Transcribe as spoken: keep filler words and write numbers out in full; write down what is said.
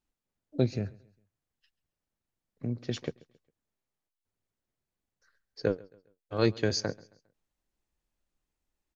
Ok. Ok, je... C'est vrai que ça.